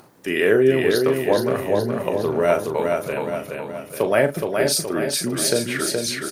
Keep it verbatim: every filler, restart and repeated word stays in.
The area the was area the former home of the Rathbone family, philanthropist through two centuries.